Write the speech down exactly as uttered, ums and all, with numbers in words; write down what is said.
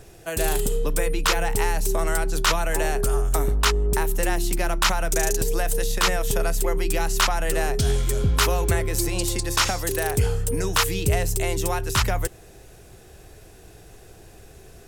Little baby got an ass on her, I just bought her that. Uh, after that, she got a Prada bag, just left the Chanel show, that's where we got spotted at. Vogue magazine, she discovered that. New V S Angel, I discovered.